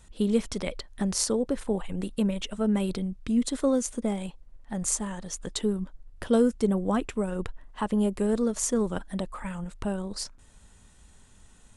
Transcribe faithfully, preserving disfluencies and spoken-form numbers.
He lifted it and saw before him the image of a maiden beautiful as the day and sad as the tomb, clothed in a white robe, having a girdle of silver and a crown of pearls.